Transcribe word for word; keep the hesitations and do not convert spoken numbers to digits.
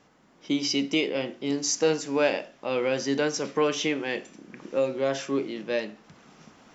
he cited an instance where a resident approached him at a grassroots event